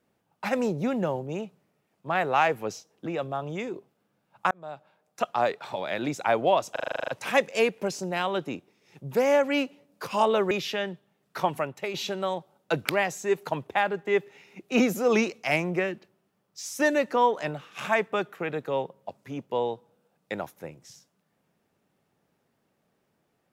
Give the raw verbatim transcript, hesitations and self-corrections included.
I mean, you know me. My life was Lee among you. I'm a, I, oh, at least I was, a type A personality. Very coloration, confrontational, aggressive, competitive, easily angered, cynical and hypercritical of people and of things.